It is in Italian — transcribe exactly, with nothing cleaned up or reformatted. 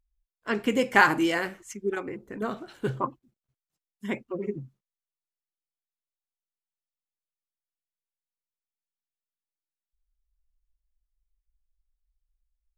Anche dei cari, eh? Sicuramente, no? No. Ecco, vedi.